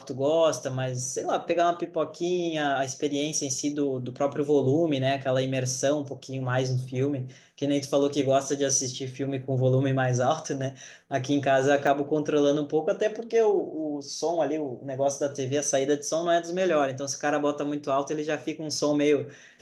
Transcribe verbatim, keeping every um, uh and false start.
tu gosta, mas, sei lá, pegar uma pipoquinha, a experiência em si do, do próprio volume, né? Aquela imersão um pouquinho mais no filme, que nem tu falou que gosta de assistir filme com volume mais alto, né? Aqui em casa eu acabo controlando um pouco, até porque o, o som ali, o negócio da T V, a saída de som não é dos melhores, então se o cara bota muito alto, ele já fica um som meio